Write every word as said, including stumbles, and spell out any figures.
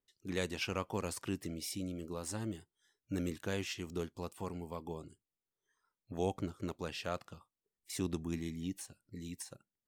глядя широко раскрытыми синими глазами на мелькающие вдоль платформы вагоны. В окнах, на площадках всюду были лица, лица.